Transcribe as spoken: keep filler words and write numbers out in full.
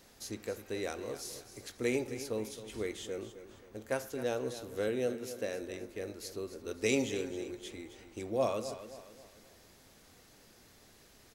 See, Castellanos explained his whole situation, and Castellanos, very understanding, he understood the danger in which he, he was,